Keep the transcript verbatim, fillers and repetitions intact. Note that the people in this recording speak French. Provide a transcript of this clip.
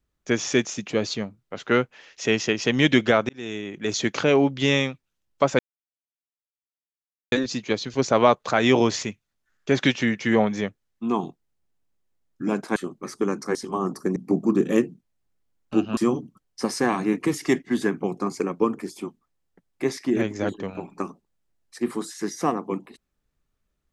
cette cette situation. Parce que c'est c'est- c'est mieux de garder les, les secrets ou bien face à une situation, il faut savoir trahir aussi. Qu'est-ce que tu, tu en dis? Non, la trahison, parce que la trahison a entraîné beaucoup de haine, beaucoup Mhm. de passion, ça sert à rien. Qu'est-ce qui est le plus important? C'est la bonne question. Qu'est-ce qui est le plus Exactement. important? Parce qu'il faut, c'est ça la bonne question.